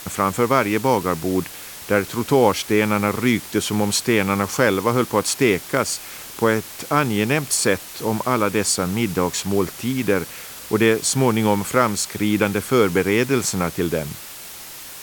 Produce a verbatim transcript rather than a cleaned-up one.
Framför varje bagarbord, där trottoarstenarna rykte som om stenarna själva höll på att stekas på ett angenämt sätt om alla dessa middagsmåltider och de småningom framskridande förberedelserna till dem.